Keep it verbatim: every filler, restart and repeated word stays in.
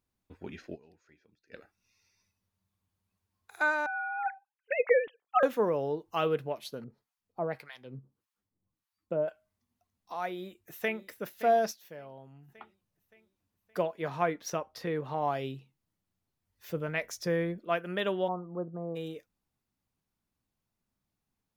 of what you thought of all three films together? Uh, overall, I would watch them. I recommend them. But I think the first film got your hopes up too high for the next two. Like the middle one with me,